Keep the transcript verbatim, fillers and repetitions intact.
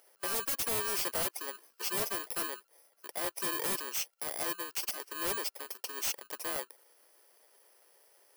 The habitual use of opium is not uncommon, and opium orders are able to take enormous quantities of the drug.